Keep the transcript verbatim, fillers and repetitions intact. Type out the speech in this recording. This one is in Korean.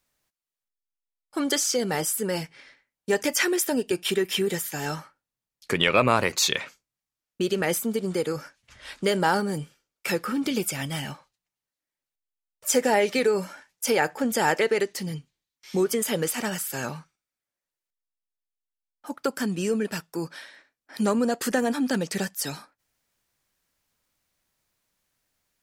홈즈 씨의 말씀에 여태 참을성 있게 귀를 기울였어요. 그녀가 말했지. 미리 말씀드린 대로 내 마음은 결코 흔들리지 않아요. 제가 알기로 제 약혼자 아델베르트는 모진 삶을 살아왔어요. 혹독한 미움을 받고 너무나 부당한 험담을 들었죠.